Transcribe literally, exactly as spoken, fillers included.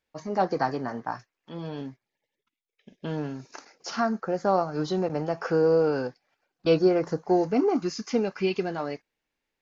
생각이 나긴 난다. 음, 음. 참, 그래서 요즘에 맨날 그 얘기를 듣고 맨날 뉴스 틀면 그 얘기만 나오니까